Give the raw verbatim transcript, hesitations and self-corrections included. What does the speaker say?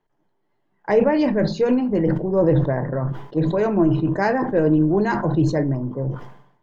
Hay varias versiones del escudo de ferro, que fueron modificadas pero ninguna oficialmente.